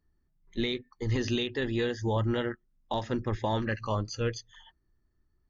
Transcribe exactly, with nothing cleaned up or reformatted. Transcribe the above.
Late in his later years, Warner often performed at concerts.